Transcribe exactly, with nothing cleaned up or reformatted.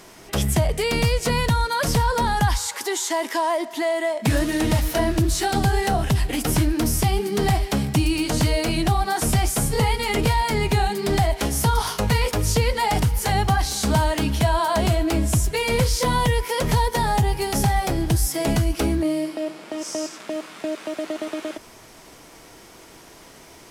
İte diyeceksin ona çalar, aşk düşer kalplere. Gönül F M çalıyor, ritim seninle. Diyeceğin ona seslenir, gel gönle. Sohbetçi nette başlar hikayemiz. Bir şarkı kadar güzel bu sevgimiz.